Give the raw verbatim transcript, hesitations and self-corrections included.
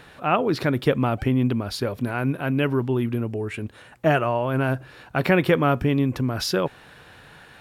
I always kind of kept my opinion to myself. Now, I, I never believed in abortion at all, and I, I kind of kept my opinion to myself.